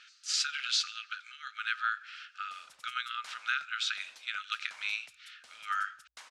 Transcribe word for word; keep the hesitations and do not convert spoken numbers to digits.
consider just a little bit more whenever uh, going on from that, or say, you know, look at me, or